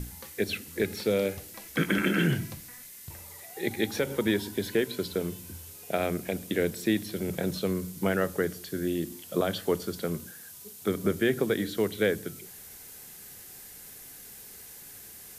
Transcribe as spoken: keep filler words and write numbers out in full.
it's it's uh, except for the escape system, um, and you know, its seats and, and some minor upgrades to the life support system. The the vehicle that you saw today, the